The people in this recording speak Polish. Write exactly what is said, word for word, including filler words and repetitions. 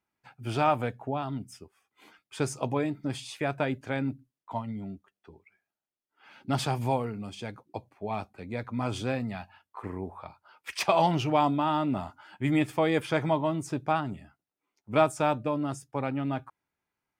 wrzawę kłamców, przez obojętność świata i tren koniunktury. Nasza wolność jak opłatek, jak marzenia krucha, wciąż łamana w imię Twoje wszechmogący Panie. Wraca do nas poraniona